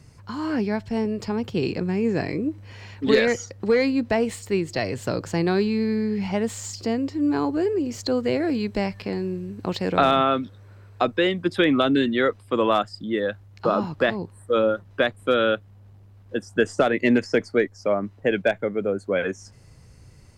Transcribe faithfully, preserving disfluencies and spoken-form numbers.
Oh, you're up in Tamaki. Amazing. Where, yes. Where are you based these days, though? Because I know you had a stint in Melbourne. Are you still there, or are you back in Aotearoa? Um, I've been between London and Europe for the last year, but oh, I'm back cool. for back for it's the starting end of six weeks, so I'm headed back over those ways.